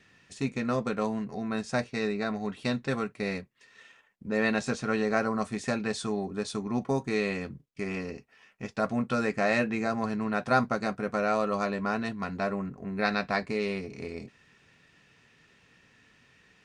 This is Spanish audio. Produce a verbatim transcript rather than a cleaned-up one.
sí que no, pero un, un mensaje, digamos, urgente porque deben hacérselo llegar a un oficial de su, de su grupo que, que está a punto de caer, digamos, en una trampa que han preparado los alemanes, mandar un, un gran ataque. eh,